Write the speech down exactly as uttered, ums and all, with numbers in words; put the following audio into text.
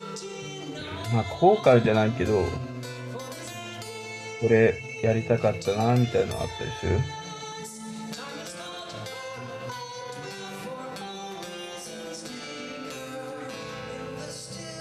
まあ後悔じゃないけど、これやりたかったなみたいなのあったりする？